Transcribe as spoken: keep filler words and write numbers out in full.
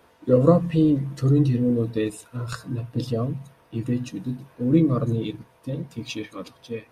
Европын төрийн тэргүүнүүдээс анх Наполеон еврейчүүдд өөрийн орны иргэдтэй тэгш ярих олгожээ.